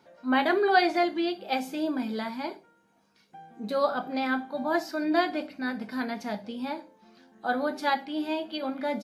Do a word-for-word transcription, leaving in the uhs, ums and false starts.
madam लोइजल भी एक ऐसी ही महिला है जो अपने आप को बहुत सुंदर दिखना दिखाना चाहती है और वो चाहती हैं कि उनका